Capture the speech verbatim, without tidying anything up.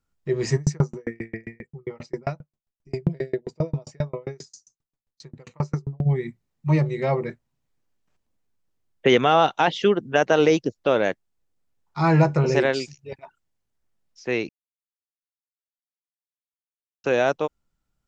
en mis inicios de universidad y me gustó demasiado. Es, su interfaz es muy, muy amigable. Se llamaba Azure Data Lake Storage. Ah, Data Ese era Lake, el, sí, ya. sí, de datos